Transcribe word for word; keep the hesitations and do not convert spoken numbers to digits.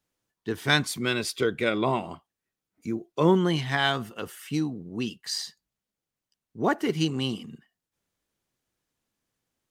Defense Minister Galland, you only have a few weeks. What did he mean?